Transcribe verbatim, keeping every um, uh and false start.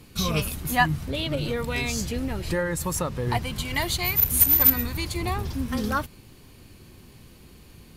Shades. Yep. Leave it, you're wearing Juno shades. Darius, what's up, baby? Are they Juno shades from the movie Juno? Mm-hmm. I love